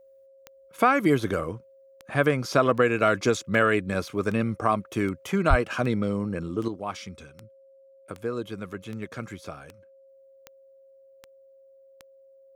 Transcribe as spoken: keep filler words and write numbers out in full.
Five years ago, having celebrated our just-marriedness with an impromptu two-night honeymoon in Little Washington, a village in the Virginia countryside,